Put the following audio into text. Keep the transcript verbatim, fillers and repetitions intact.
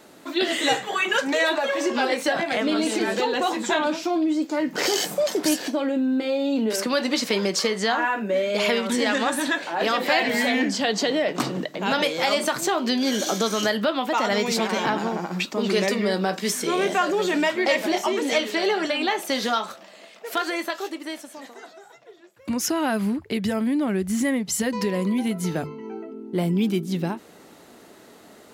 Pour une autre merde, après j'ai pas réussi à mais les questions portent sur un champ musical précis, c'était écrit dans le mail. Parce que moi au début j'ai failli mettre Shadia ah, mais... et Habibti à moi et en fait Shadia non mais elle est sortie en deux mille dans un album en fait pardon, elle avait été chantée ah, avant putain, donc elle tombe ma puce non mais pardon j'ai mal vu la musique en plus elle fait là où Leïla c'est genre fin des années cinquante début des années soixante. Bonsoir à vous et bienvenue dans le dixième épisode de La Nuit des Divas. La Nuit des Divas,